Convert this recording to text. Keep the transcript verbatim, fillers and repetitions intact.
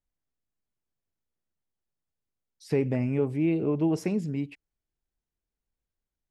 Sei bem, eu vi o do Sam Smith.